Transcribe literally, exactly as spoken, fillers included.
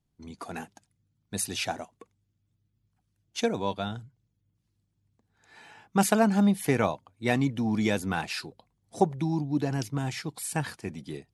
می کند، مثل شراب. چرا واقعا؟ مثلا همین فراق، یعنی دوری از معشوق. خب دور بودن از معشوق سخته دیگه.